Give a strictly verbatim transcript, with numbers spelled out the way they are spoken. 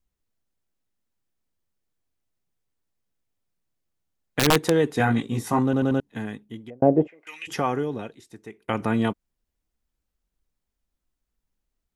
Evet, evet, yani insanların, eee, genelde çünkü onu çağırıyorlar, işte, tekrardan yap